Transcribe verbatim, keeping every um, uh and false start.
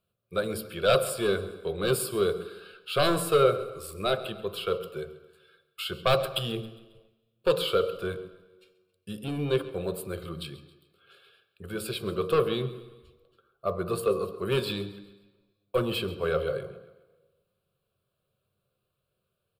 na inspiracje, pomysły, szanse, znaki, podszepty, przypadki, podszepty i innych pomocnych ludzi. Gdy jesteśmy gotowi, aby dostać odpowiedzi, oni się pojawiają.